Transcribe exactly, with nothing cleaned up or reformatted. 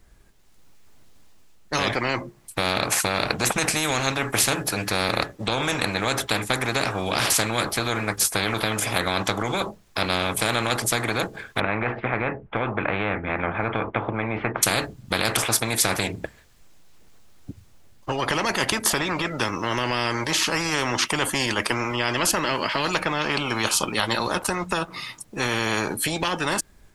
اه فاهم؟ تمام. ف ف definitely مية في المية انت ضامن ان الوقت بتاع الفجر ده هو احسن وقت تقدر انك تستغله وتعمل فيه حاجه. وعن تجربه، انا فعلا وقت الفجر ده انا انجزت فيه حاجات تقعد بالايام. يعني لو الحاجه تقعد تاخد مني ست ساعات بلاقيها تخلص مني في ساعتين. هو كلامك اكيد سليم جدا، انا ما عنديش اي مشكله فيه، لكن يعني مثلا هقول لك انا ايه اللي بيحصل. يعني اوقات انت آه، في بعض ناس